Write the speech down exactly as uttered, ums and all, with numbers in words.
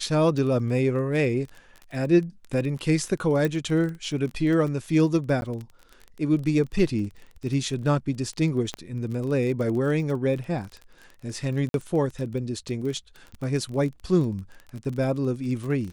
Marechal de la Meilleraie added that in case the coadjutor should appear on the field of battle, it would be a pity that he should not be distinguished in the mêlée by wearing a red hat, as Henry the Fourth had been distinguished by his white plume at the Battle of Ivry.